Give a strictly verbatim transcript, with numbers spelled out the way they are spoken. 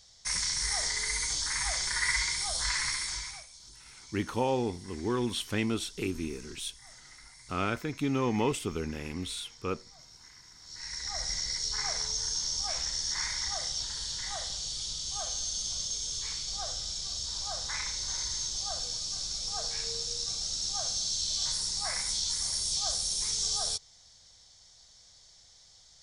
Recall the world's famous aviators. I think you know most of their names, but